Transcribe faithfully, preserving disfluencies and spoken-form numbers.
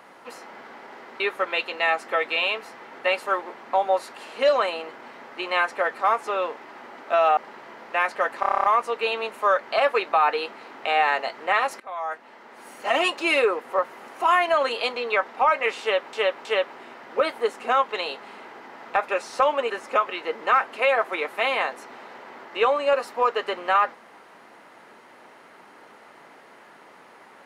you for making NASCAR games. Thanks for almost killing the NASCAR console, uh, NASCAR console gaming for everybody. And NASCAR, thank you for finally ending your partnership chip, chip with this company. After so many, this company did not care for your fans. The only other sport that did not